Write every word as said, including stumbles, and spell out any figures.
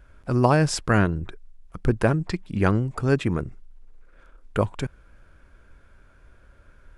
Elias Brand, a pedantic young clergyman. Doctor